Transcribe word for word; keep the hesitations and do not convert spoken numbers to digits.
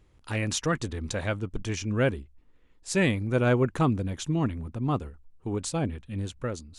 I instructed him to have the petition ready, saying that I would come the next morning with the mother, who would sign it in his presence.